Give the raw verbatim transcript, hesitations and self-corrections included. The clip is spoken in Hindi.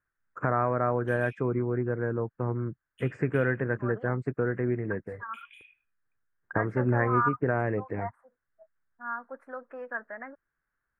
खराब वराब हो जाए या चोरी वोरी कर रहे हैं लोग तो हम एक सिक्योरिटी रख लेते हैं। हम सिक्योरिटी भी नहीं लेते हैं। अच्छा। हम अच्छा सिर्फ अच्छा, लहंगे हाँ। की किराया लेते हैं। ऐसे। हाँ, कुछ लोग तो ये करते हैं ना,